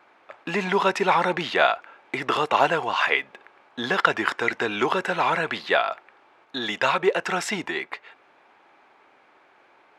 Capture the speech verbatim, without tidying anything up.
للغة العربية اضغط على واحد. لقد اخترت اللغة العربية. لتعبئة رصيدك